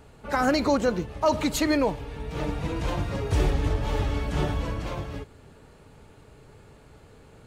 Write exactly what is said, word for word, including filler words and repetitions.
कहानी कहते आउ किछि भी नुह